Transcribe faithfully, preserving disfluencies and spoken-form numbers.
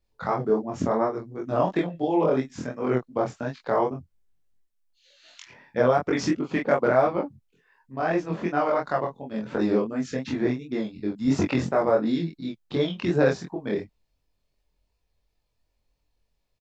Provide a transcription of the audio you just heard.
cabe alguma salada? Não, tem um bolo ali de cenoura com bastante calda. Ela, a princípio, fica brava, mas no final ela acaba comendo. Falei, eu não incentivei ninguém. Eu disse que estava ali e quem quisesse comer.